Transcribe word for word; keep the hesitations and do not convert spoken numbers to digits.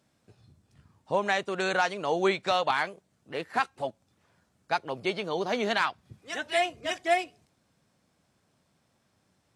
Hôm nay tôi đưa ra những nội quy cơ bản để khắc phục. Các đồng chí chiến hữu thấy như thế nào? Nhất trí, nhất trí.